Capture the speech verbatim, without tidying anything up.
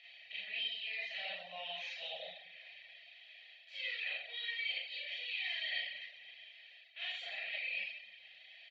Three years out of law school. Dude, what? You can't. I'm sorry.